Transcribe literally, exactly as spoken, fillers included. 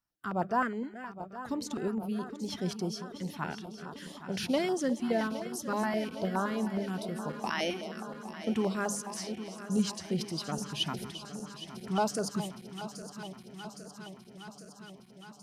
Aber dann kommst du irgendwie nicht richtig in Fahrt. Und schnell sind wieder zwei, drei Monate vorbei und du hast nicht richtig was geschafft. Du hast das Gefühl,